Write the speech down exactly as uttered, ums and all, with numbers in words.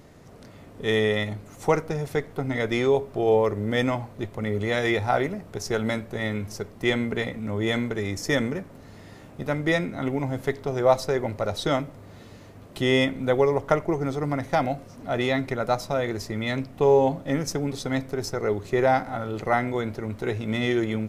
Eh, fuertes efectos negativos por menos disponibilidad de días hábiles, especialmente en septiembre, noviembre y diciembre, y también algunos efectos de base de comparación que, de acuerdo a los cálculos que nosotros manejamos, harían que la tasa de crecimiento en el segundo semestre se redujera al rango entre un tres coma cinco y un